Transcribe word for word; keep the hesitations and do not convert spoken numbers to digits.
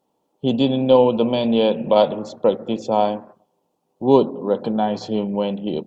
He didn't know the man yet, but his practiced eye would recognize him when he